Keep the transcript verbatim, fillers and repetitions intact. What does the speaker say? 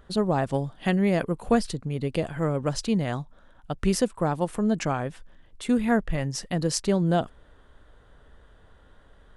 arrival, Henriette requested me to get her a rusty nail, a piece of gravel from the drive, two hairpins, and a steel nut.